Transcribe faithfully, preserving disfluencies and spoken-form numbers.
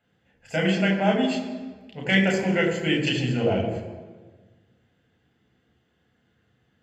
Chcemy się tak bawić? Ok, ta skórka kosztuje dziesięć dolarów.